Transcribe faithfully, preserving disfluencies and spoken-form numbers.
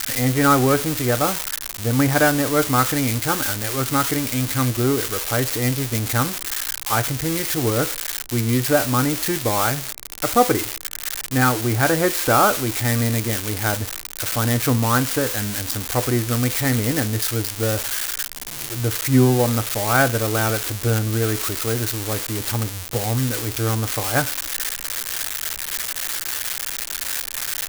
Angie and I working together. Then we had our network marketing income. Our network marketing income grew. It replaced Angie's income. I continued to work. We used that money to buy a property. Now, we had a head start. We came in again. We had a financial mindset and, and some properties when we came in, and this was the the fuel on the fire that allowed it to burn really quickly. This was like the atomic bomb that we threw on the fire.